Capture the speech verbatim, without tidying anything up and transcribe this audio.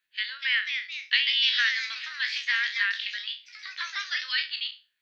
Hello, ma'am. Ay, hanam ꯃꯐꯝ ꯑꯁꯤꯗ ꯂꯥꯛꯈꯤꯕꯅꯤ. ꯐꯝꯐꯝ ꯑꯗꯨ ꯑꯩꯒꯤꯅꯤ.